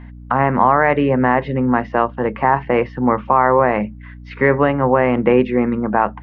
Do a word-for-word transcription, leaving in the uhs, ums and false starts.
I am already imagining myself at a cafe somewhere far away, scribbling away and daydreaming about